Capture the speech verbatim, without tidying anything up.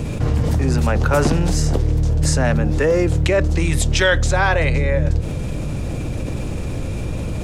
These are my cousins, Sam and Dave. Get these jerks out of here.